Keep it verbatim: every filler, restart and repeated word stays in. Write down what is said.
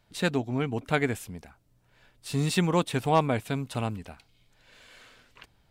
녹음을 못하게 됐습니다. 진심으로 죄송한 말씀 전합니다.